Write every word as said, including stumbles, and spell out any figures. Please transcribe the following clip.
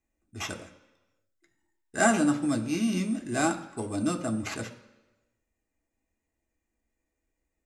בשבת. ואז אנחנו מגיעים לקורבנות המוספים.